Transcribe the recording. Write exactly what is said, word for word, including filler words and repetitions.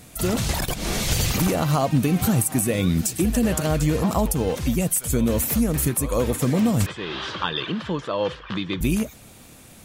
Wir haben den Preis gesenkt. Internetradio im Auto. Jetzt für nur vierundvierzig Euro fünfundneunzig. Alle Infos auf w w w punkt